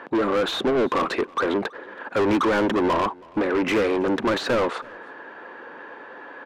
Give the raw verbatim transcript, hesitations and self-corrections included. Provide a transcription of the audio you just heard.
We are a small party at present, only Grandmamma, Mary Jane, and myself.